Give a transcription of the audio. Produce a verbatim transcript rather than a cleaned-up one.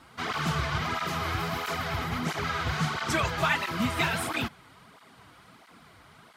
Joe Biden, he's got a sweet.